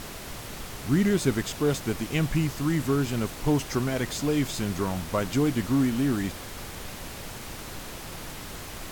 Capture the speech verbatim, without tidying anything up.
Readers have expressed that the M P three version of Post-Traumatic Slave Syndrome by Joy DeGruy Leary